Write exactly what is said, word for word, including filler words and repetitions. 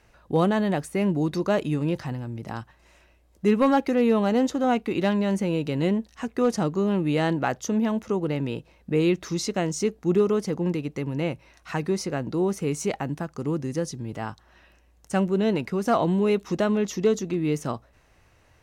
원하는 학생 모두가 이용이 가능합니다. 늘봄학교를 이용하는 초등학교 일 학년생에게는 학교 적응을 위한 맞춤형 프로그램이 매일 두 시간씩 무료로 제공되기 때문에 하교 시간도 세 시 안팎으로 늦어집니다. 정부는 교사 업무의 부담을 줄여주기 위해서